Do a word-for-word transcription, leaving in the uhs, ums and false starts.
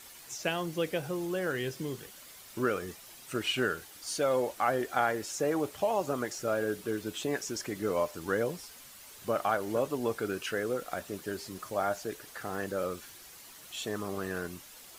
sounds like a hilarious movie. Really, for sure. So I, I say with pause, I'm excited. There's a chance this could go off the rails, but I love the look of the trailer. I think there's some classic kind of Shyamalan